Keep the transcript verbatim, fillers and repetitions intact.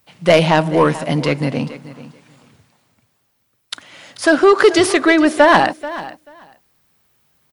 They have worth and dignity. So who could disagree with that?